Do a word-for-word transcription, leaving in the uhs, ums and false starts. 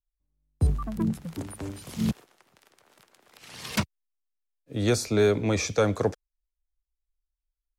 Если мы считаем коррупцию